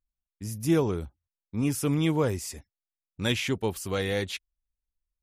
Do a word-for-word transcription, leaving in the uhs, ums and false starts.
«Сделаю, не сомневайся», — нащупав свои очки,